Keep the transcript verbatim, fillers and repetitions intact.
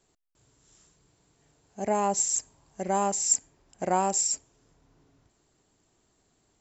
раз раз раз